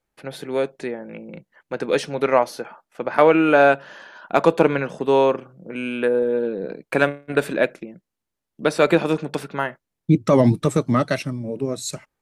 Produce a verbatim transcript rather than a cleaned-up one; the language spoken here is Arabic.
في نفس الوقت يعني ما تبقاش مضرة على الصحة، فباحاول أكتر من الخضار ال- الكلام ده في الأكل يعني. بس أكيد حضرتك متفق معايا. اكيد طبعا متفق معاك عشان موضوع الصحه.